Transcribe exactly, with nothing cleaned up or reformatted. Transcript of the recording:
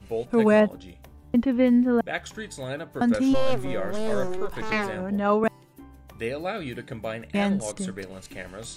Volt technology. Backstreet's line of professional N V Rs are a perfect example. They allow you to combine analog surveillance cameras